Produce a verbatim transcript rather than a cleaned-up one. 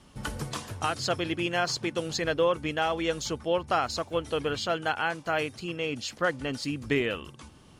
At sa Pilipinas, pitong senador binawi ang suporta sa kontrobersyal na anti-teenage pregnancy bill.